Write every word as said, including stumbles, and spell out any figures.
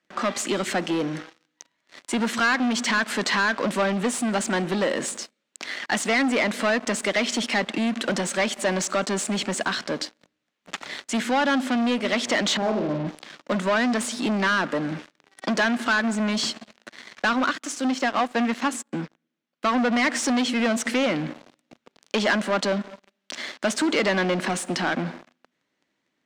Jakobs ihre Vergehen. Sie befragen mich Tag für Tag und wollen wissen, was mein Wille ist. Als wären sie ein Volk, das Gerechtigkeit übt und das Recht seines Gottes nicht missachtet. Sie fordern von mir gerechte Entscheidungen und wollen, dass ich ihnen nahe bin. Und dann fragen sie mich, warum achtest du nicht darauf, wenn wir fasten? Warum bemerkst du nicht, wie wir uns quälen? Ich antworte, was tut ihr denn an den Fastentagen?